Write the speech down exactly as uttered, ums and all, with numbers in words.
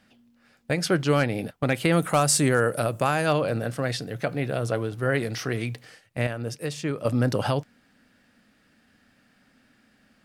Thanks for joining. When I came across your uh, bio and the information that your company does, I was very intrigued. And this issue of mental health